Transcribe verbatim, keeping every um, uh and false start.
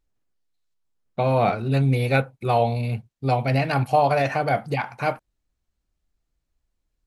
ก็เรื่องนี้ก็ลองลองไปแนะนำพ่อก็ได้ถ้าแบบอยากถ้า